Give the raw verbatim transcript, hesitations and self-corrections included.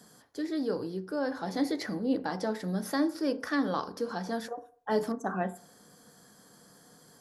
就是有一个好像是成语吧，叫什么“三岁看老”，就好像说，哎，从小孩